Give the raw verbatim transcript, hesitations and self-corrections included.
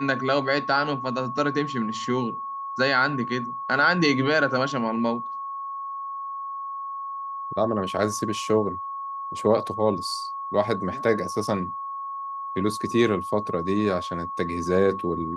انك لو بعدت عنهم فانت هتضطر تمشي من الشغل. زي عندي كده، انا عندي اجبار اتماشى مع الموقف. لا، ما انا مش عايز اسيب الشغل. مش وقته خالص، الواحد محتاج اساسا فلوس كتير الفترة دي عشان التجهيزات